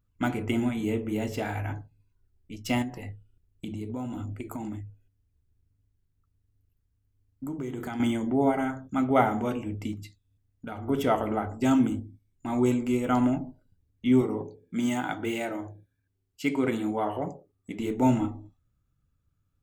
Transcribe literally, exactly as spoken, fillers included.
ma kitimo iye biacara i cente idye boma kikome. Gubedo ka miyo bura ma gwara bot lutic dok gucoko lwak jami ma welgi romo yuro mia abiro ci guringo woko idye boma.